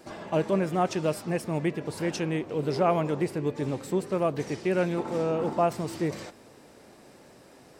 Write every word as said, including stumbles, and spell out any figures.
Ali to ne znači da ne smemo biti posvećeni održavanju distributivnog sustava, detektiranju opasnosti.